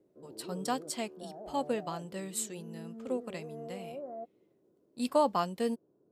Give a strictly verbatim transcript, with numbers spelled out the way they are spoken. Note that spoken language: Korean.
뭐 전자책 이펍을 만들 수 있는 프로그램인데 이거 만든